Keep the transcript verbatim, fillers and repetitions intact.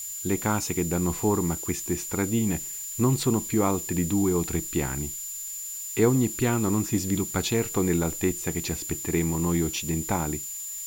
Le case che danno forma a queste stradine non sono più alte di due o tre piani, e ogni piano non si sviluppa certo nell'altezza che ci aspetteremmo noi occidentali,